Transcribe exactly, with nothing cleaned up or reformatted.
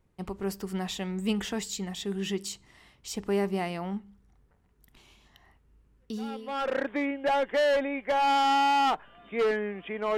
po prostu w naszym, w większości naszych żyć się pojawiają. I...